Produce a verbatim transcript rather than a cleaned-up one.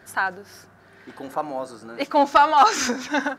E com famosos, né? E com famosos.